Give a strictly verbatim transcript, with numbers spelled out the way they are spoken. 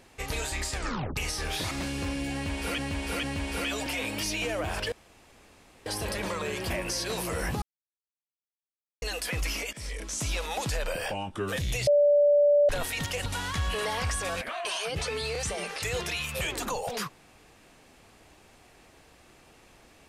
Music is er. Milking Sierra, Justin Timberlake en Silver. eenentwintig hits die je moet hebben. Bonker. Met Dis David Ket. Maximum hit music. Deel drie nu te koop.